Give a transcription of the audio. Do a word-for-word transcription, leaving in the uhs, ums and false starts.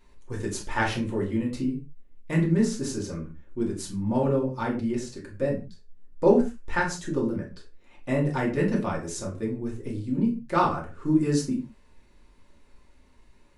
with its passion for unity, and mysticism with its mono-ideistic bent, both pass to the limit and identify the something with a unique God who is the